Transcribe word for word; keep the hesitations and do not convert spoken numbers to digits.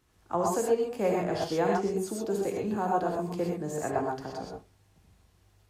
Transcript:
Außerdem käme erschwerend hinzu, dass der Inhaber davon Kenntnis erlangt hatte.